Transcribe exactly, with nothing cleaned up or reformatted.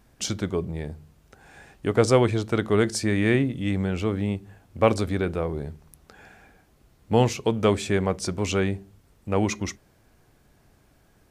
trzy tygodnie. I okazało się, że te rekolekcje jej i jej mężowi bardzo wiele dały. Mąż oddał się Matce Bożej na łóżku